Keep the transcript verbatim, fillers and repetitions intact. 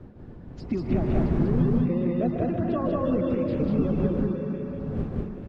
Steel cap. That's what all it takes.